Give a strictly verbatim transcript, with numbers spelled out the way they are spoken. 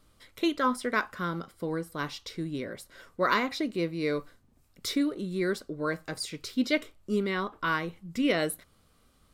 katedoster.com forward slash two years, where I actually give you two years worth of strategic email ideas